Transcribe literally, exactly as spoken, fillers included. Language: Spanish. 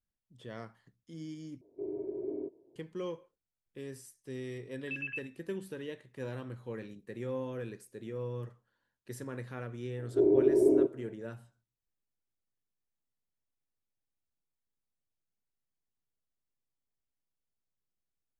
Ya. Y, por ejemplo, este, en el interior, ¿qué te gustaría que quedara mejor? ¿El interior, el exterior? ¿Que se manejara bien? O sea, ¿cuál es la prioridad?